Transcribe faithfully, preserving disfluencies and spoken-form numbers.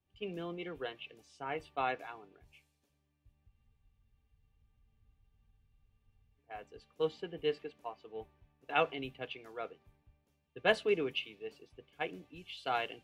fifteen millimeter wrench and a size five Allen wrench. Pads as close to the disc as possible without any touching or rubbing. The best way to achieve this is to tighten each side and